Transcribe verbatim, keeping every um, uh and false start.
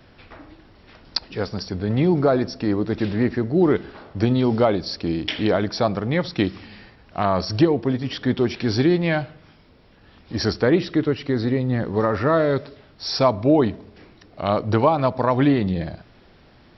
в частности, Даниил Галицкий, вот эти две фигуры, Даниил Галицкий и Александр Невский, с геополитической точки зрения и с исторической точки зрения выражают собой два направления